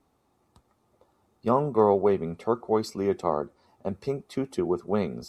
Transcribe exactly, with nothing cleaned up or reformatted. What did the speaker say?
Young girl waving turquoise leotard and pink tutu with wings.